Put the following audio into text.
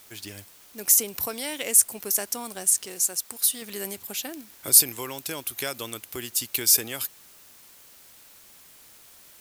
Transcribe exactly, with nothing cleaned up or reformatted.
je dirais. Donc c'est une première. Est-ce qu'on peut s'attendre à ce que ça se poursuive les années prochaines? C'est une volonté, en tout cas, dans notre politique senior,